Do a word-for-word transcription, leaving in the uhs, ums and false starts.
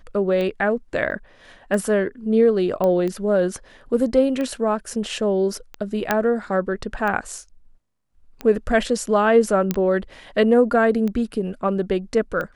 a way out there, as there nearly always was, with the dangerous rocks and shoals of the outer harbour to pass. With precious lives on board, and no guiding beacon on the Big Dipper,